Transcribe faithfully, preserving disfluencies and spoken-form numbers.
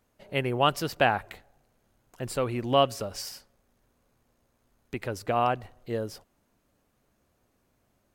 and he wants us back. And so he loves us because God is